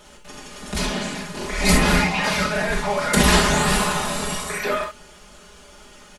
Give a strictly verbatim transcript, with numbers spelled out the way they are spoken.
Capture the headquarters.